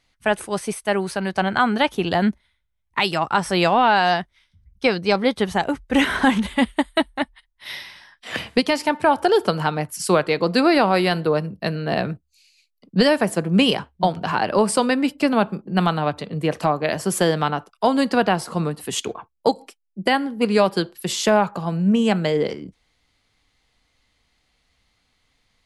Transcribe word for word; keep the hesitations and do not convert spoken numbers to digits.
för att få sista rosen utan den andra killen. Nej, ja, alltså jag gud, jag blir typ så här upprörd. Vi kanske kan prata lite om det här med ett sårat ego. Du och jag har ju ändå en, en vi har ju faktiskt varit med om det här. Och som är mycket när man har varit en deltagare så säger man att om du inte var där så kommer du inte förstå. Och den vill jag typ försöka ha med mig